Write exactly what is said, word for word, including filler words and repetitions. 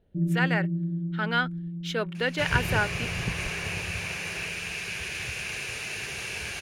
जाल्यार हांगां शब्द जे आसा की